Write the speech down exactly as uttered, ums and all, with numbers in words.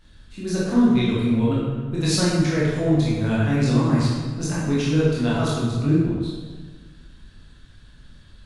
She was a kindly-looking woman, with the same dread haunting her hazel eyes as that which lurked in her husband's blue ones.